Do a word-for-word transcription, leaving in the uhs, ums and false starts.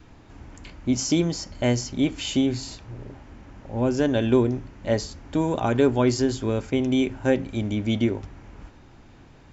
IT seems as if she's wasn't alone as two other voices were faintly heard in the video